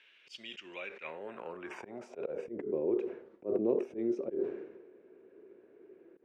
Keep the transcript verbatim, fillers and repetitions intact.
It's me to write down only things that I think about, but not things I